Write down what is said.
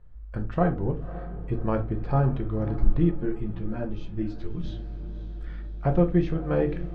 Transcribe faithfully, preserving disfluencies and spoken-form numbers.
and Tribal, it might be time to go a little deeper into manage these tools. I thought we should make